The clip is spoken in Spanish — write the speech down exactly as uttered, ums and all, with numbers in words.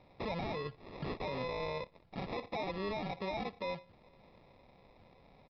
Bien, eh, acepta ayuda a tu arte.